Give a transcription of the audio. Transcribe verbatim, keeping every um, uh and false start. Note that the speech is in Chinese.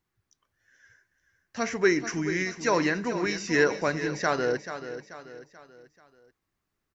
它是为处于较严重威胁环境下的